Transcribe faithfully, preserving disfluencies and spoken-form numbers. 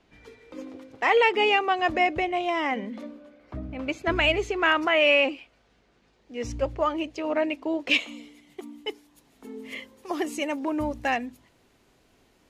Talaga yung mga bebe na yan. Imbis na mainis si mama eh. Diyos ko po ang hitsura ni Cookie. Mga sinabunutan.